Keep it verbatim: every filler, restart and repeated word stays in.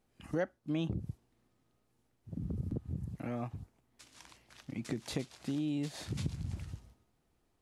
Rep me. Well, we could check these.